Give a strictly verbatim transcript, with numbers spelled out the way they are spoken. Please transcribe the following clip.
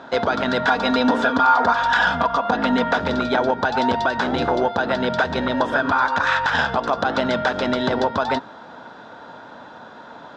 They bagging it, bagging it, move mawa. Oko bagging it, bagging it, yawo bagging it, bagging it, ho bagging it, bagging it, move maka. Oko bagging it, bagging it, lewo bagging.